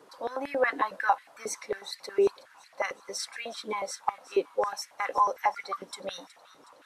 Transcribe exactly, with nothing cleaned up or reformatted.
Only when I got this close to it that the strangeness of it was at all evident to me.